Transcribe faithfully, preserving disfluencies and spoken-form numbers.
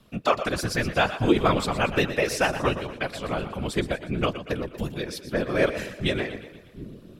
Top trescientos sesenta, hoy vamos a hablar de desarrollo personal, como siempre, no te lo puedes perder. Viene